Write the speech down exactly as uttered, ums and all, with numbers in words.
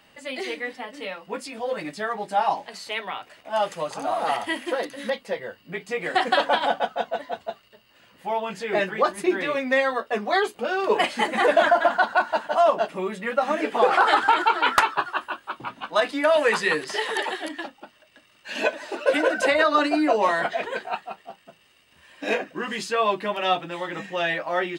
It's a Tigger tattoo. What's he holding? A terrible towel. A shamrock. Oh, close enough. Ah, right. Mick Tigger. Mick Tigger. four one two, and three, what's three, he three. doing there? And where's Pooh? Oh, Pooh's near the honey pot. Like he always is. Pin the tail on Eeyore. Ruby Soho coming up, and then we're going to play Are You